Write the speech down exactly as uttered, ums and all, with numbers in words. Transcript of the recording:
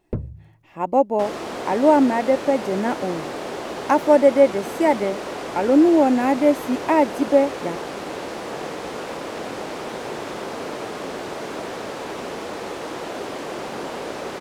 Habɔbɔ alo ame aɖe ƒe dzenaɔ. Afɔɖeɖe ɖe sia ɖe alo nuwɔna aɖe si adi be ya